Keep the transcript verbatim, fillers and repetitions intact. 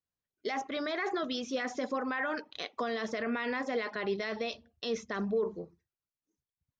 Las primeras novicias se formaron con las Hermanas de la Caridad de Estrasburgo.